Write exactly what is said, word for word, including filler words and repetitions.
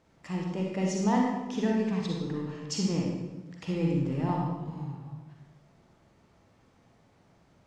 갈 때까지만 기러기 가족으로 지낼 계획인데요.